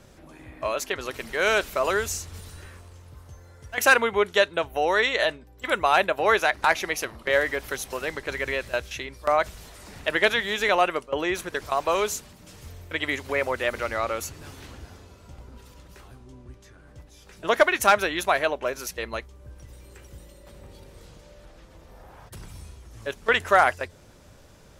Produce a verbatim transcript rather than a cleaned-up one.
Oh, this game is looking good, fellers. Next item we would get Navori, and keep in mind, Navori actually makes it very good for splitting because you're going to get that Sheen proc. And because you're using a lot of abilities with your combos, it's going to give you way more damage on your autos. And look how many times I use my Halo Blades this game, like... It's pretty cracked, like...